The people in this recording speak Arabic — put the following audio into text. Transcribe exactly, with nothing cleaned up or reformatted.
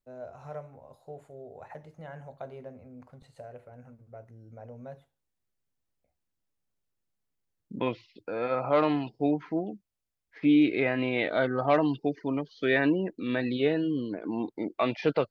هرم خوفو، حدثني عنه قليلا إن كنت تعرف عنه بعض المعلومات. بص، آه، هرم خوفو، في يعني الهرم خوفو نفسه يعني مليان م- أنشطة